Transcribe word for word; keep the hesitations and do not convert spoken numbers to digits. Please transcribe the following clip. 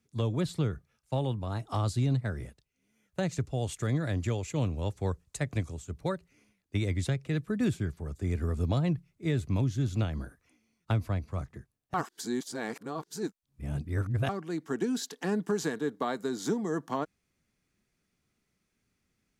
The Whistler, followed by Ozzie and Harriet. Thanks to Paul Stringer and Joel Schoenwell for technical support. The executive producer for Theater of the Mind is Moses Neimer. I'm Frank Proctor. Proudly produced and presented by the Zoomer Pod.